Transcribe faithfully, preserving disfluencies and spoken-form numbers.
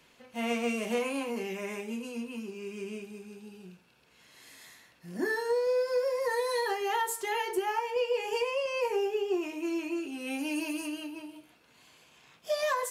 Hey, hey, hey. Ooh, yesterday.